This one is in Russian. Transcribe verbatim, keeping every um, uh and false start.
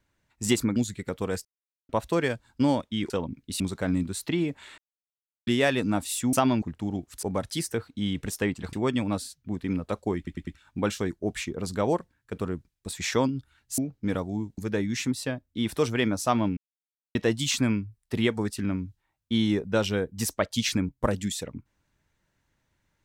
Здесь мы музыки, которая в повторе, но и в целом и музыкальной индустрии влияли на всю самую культуру в об артистах и представителях. Сегодня у нас будет именно такой большой общий разговор, который посвящен мировую выдающимся и в то же время самым методичным, требовательным и даже деспотичным продюсерам.